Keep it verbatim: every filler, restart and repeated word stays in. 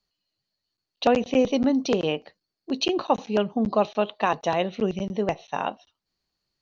Doedd e ddim yn deg, wyt ti'n cofio nhw'n gorfod gadael flwyddyn ddiwethaf?